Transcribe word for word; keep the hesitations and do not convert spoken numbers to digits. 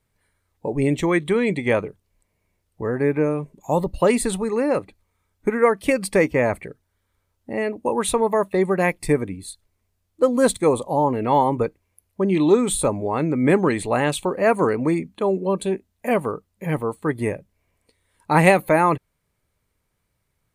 what we enjoyed doing together. Where did uh, all the places we lived? Who did our kids take after? And what were some of our favorite activities? The list goes on and on, but when you lose someone, the memories last forever, and we don't want to ever, ever forget. I have found